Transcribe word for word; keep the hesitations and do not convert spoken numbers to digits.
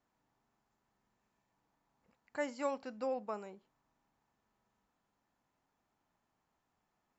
козел ты долбаный